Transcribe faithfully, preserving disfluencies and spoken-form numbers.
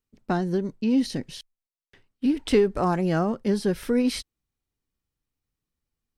by the users. YouTube audio is a free